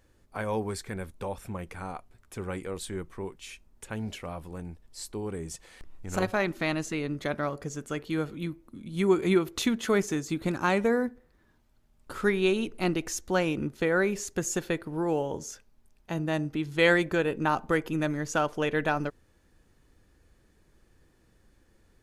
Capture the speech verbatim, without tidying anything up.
I always kind of doff my cap to writers who approach time-traveling stories. You know? Sci-fi and fantasy in general, because it's like you have you you you have two choices. You can either create and explain very specific rules and then be very good at not breaking them yourself later down the